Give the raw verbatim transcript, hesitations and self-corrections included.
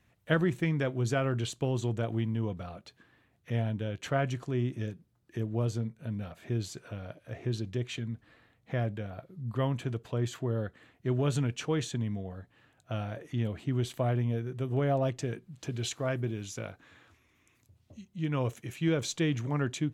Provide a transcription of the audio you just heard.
everything that was at our disposal that we knew about. And uh, tragically, it it wasn't enough. His uh, his addiction had uh, grown to the place where it wasn't a choice anymore. Uh, you know, he was fighting it. The way I like to to describe it is, uh, you know, if, if you have stage one or two